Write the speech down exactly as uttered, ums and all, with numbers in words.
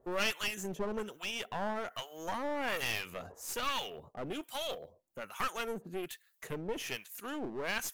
Right, ladies and gentlemen, we are live. So, a new poll that the Heartland Institute commissioned through R A S